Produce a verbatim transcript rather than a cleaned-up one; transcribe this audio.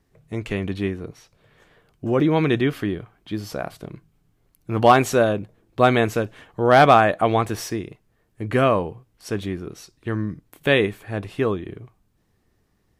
and came to Jesus. "What do you want me to do for you?" Jesus asked him. And the blind said, blind man said, "Rabbi, I want to see." "Go," said Jesus. "Your faith had healed you."